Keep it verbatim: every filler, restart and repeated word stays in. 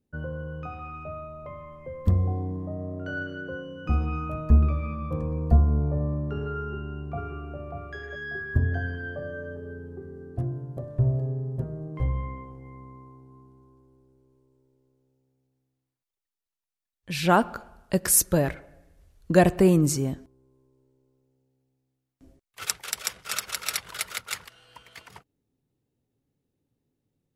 Жак Экспер. Гортензия.